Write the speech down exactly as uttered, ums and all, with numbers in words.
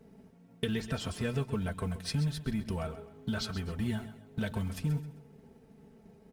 Él está asociado con la conexión espiritual, la sabiduría, la conciencia